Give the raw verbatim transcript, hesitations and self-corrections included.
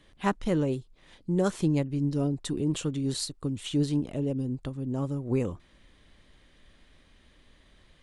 Happily, nothing had been done to introduce the confusing element of another will.